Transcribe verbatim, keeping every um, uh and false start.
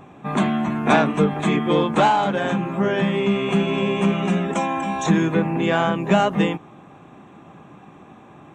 and the people bowed and prayed to the neon god they